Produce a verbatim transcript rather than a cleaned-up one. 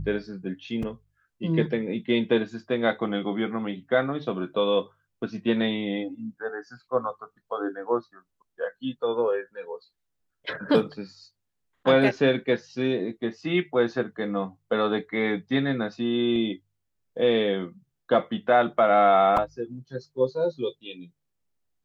intereses del chino y, mm. que ten, y qué intereses tenga con el gobierno mexicano y sobre todo, pues si tiene intereses con otro tipo de negocios, porque aquí todo es negocio. Entonces, puede okay. ser que sí, que sí, puede ser que no, pero de que tienen así eh, capital para hacer muchas cosas, lo tienen.